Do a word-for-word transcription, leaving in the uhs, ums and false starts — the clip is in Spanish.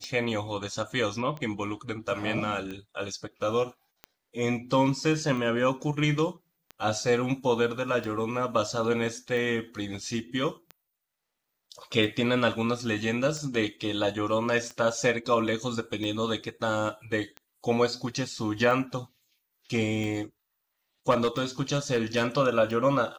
genio o desafíos, ¿no? Que involucren también al, al espectador. Entonces se me había ocurrido hacer un poder de la Llorona basado en este principio que tienen algunas leyendas de que la Llorona está cerca o lejos dependiendo de qué ta, de cómo escuches su llanto. Que cuando tú escuchas el llanto de la Llorona,